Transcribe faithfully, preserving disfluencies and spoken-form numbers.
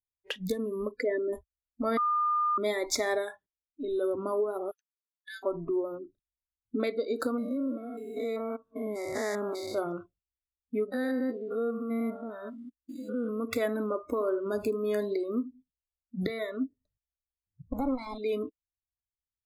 jami mukene me acata i lobo ma woko dok odwong. Medo i kom mukene mapol ma gimiyo lim den lim